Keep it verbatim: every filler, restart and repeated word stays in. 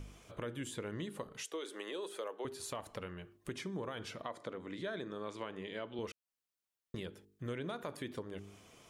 Продюсера мифа, что изменилось в работе с авторами? Почему раньше авторы влияли на название и обложки? Нет. Но Ренат ответил мне,